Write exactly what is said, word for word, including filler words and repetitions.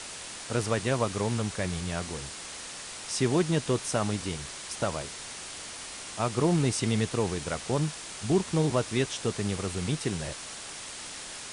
разводя в огромном камине огонь. Сегодня тот самый день, вставай. Огромный семиметровый дракон буркнул в ответ что-то невразумительное,